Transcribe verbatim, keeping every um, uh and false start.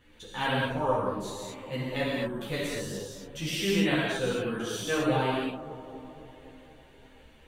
Adam Horowitz and Edward Kitsis to shoot an episode where Snow White